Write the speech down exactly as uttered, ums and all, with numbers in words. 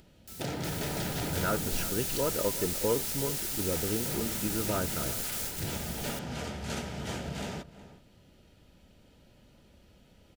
Ein altes Sprichwort aus dem Volksmund überbringt uns diese Weisheit.